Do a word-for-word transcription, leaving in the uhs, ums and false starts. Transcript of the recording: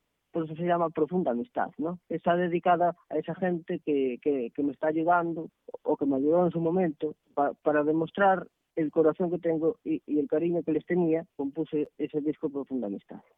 por eso se llama profunda amistad, ¿no? Está dedicada a esa gente que, que, que me está ayudando o que me ayudó en su momento pa, para demostrar el corazón que tengo y, y el cariño que les tenía, compuse ese disco Profunda Amistad.